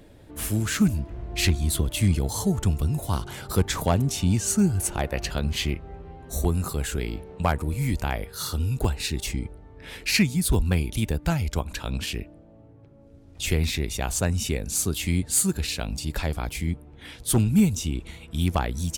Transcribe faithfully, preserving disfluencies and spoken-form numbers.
抚顺是一座具有厚重文化和传奇色彩的城市，浑河水宛如玉带横贯市区，是一座美丽的带状城市。全市辖三县四区四个省级开发区，总面积一万一